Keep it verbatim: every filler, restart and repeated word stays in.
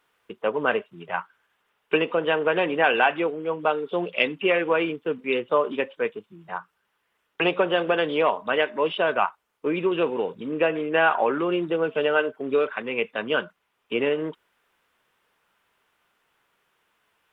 있다고 말했습니다. 블링컨 장관은 이날 라디오 공영방송 엔피알과의 인터뷰에서 이같이 밝혔습니다. 블링컨 장관은 이어 만약 러시아가 의도적으로 민간인이나 언론인 등을 겨냥한 공격을 감행했다면 이는